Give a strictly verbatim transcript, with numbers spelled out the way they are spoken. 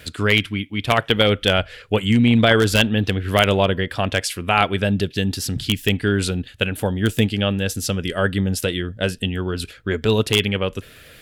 It's great. We we talked about uh, what you mean by resentment, and we provided a lot of great context for that. We then dipped into some key thinkers and that inform your thinking on this, and some of the arguments that you're, as in your words, rehabilitating about the